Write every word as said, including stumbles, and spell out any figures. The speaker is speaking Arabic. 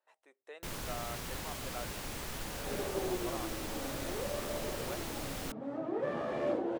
التحت التاني بتاع كريم عبد العزيز عبارة عن واحد